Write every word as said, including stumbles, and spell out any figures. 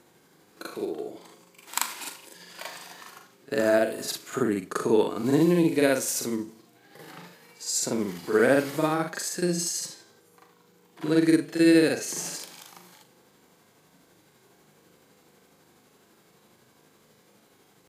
Cool. That is pretty cool. And then we got some some bread boxes. Look at this.